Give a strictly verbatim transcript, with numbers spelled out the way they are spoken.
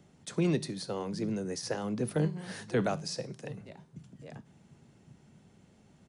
between the two songs, even though they sound different, mm-hmm. they're about the same thing. Yeah, yeah.